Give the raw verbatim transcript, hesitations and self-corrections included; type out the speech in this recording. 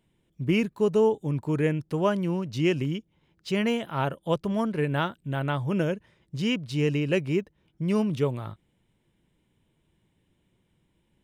ᱵᱤᱨ ᱠᱚᱫᱚ ᱩᱱᱠᱩᱨᱮᱱ ᱛᱚᱣᱟ ᱧᱩ ᱡᱤᱭᱟᱹᱞᱤ, ᱪᱮᱬᱮ ᱟᱨ ᱚᱛᱢᱚᱱ ᱨᱮᱱᱟᱜ ᱱᱟᱱᱟ ᱦᱩᱱᱟᱹᱨ ᱡᱤᱵᱽ ᱡᱤᱭᱟᱹᱞᱤ ᱞᱟᱹᱜᱤᱫ ᱧᱩᱢ ᱡᱚᱝᱟ ᱾